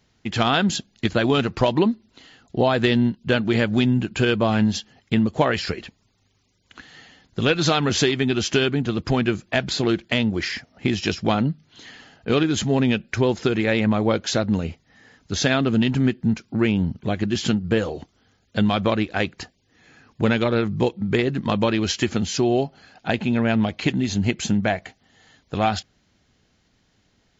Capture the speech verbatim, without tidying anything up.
times, if they weren't a problem, why then don't we have wind turbines in Macquarie Street? The letters I'm receiving are disturbing to the point of absolute anguish. Here's just one. Early this morning at twelve thirty a m I woke suddenly. The sound of an intermittent ring, like a distant bell, and my body ached. When I got out of bed, my body was stiff and sore, aching around my kidneys and hips and back. The last